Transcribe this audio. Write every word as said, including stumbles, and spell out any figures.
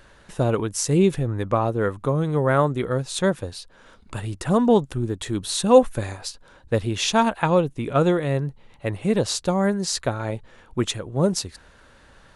He thought it would save him the bother of going around the Earth's surface, but he tumbled through the tube so fast that he shot out at the other end and hit a star in the sky, which at once exploded.